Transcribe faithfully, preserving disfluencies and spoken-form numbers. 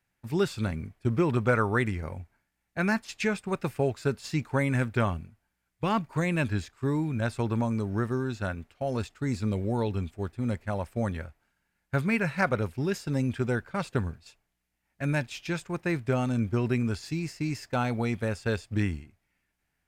of listening to build a better radio. And that's just what the folks at C. Crane have done. Bob Crane and his crew, nestled among the rivers and tallest trees in the world in Fortuna, California, have made a habit of listening to their customers. And that's just what they've done in building the C C Skywave S S B.